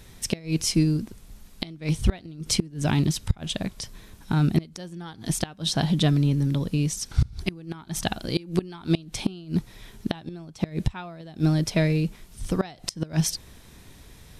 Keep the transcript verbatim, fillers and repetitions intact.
scary to and very threatening to the Zionist project. Um, and it does not establish that hegemony in the Middle East. It would not establish, it would not maintain that military power, that military threat to the rest.